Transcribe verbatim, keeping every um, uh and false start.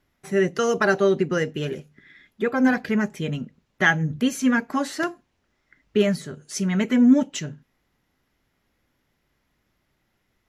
De todo para todo tipo de pieles. Yo cuando las cremas tienen tantísimas cosas, pienso, si me meten mucho